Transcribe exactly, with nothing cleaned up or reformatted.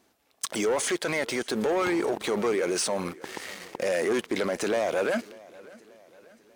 Jag flyttade ner till Göteborg och jag började som, eh, jag utbildade mig till lärare.